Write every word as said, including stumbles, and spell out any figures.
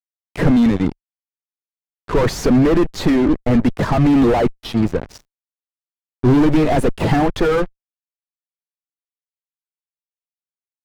community who are submitted to and becoming like Jesus, living as a counter